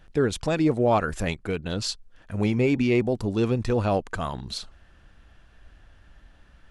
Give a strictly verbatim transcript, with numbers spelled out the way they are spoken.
There is plenty of water, thank goodness, and we may be able to live until help comes.